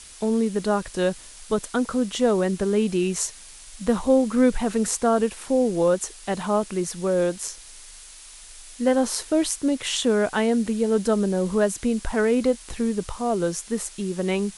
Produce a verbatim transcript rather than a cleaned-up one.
Only the doctor, but Uncle Joe and the ladies, the whole group having started forward at Hartley's words. "Let us first make sure I am the yellow domino who has been paraded through the parlors this evening,"